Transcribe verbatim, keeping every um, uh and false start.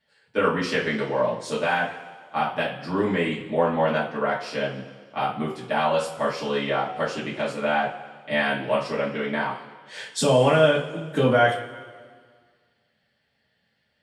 that are reshaping the world. So that uh, that drew me more and more in that direction. Uh, moved to Dallas partially uh, partially because of that, and launched what I'm doing now. So I want to go back